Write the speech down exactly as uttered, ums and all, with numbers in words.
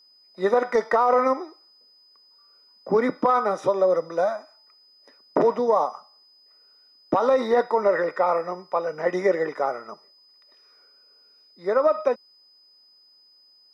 இதற்கு காரணம் குறிப்பாக நான் சொல்ல விரும்பல, பொதுவாக பல இயக்குநர்கள் காரணம், பல நடிகர்கள் காரணம். இருபத்தஞ்சு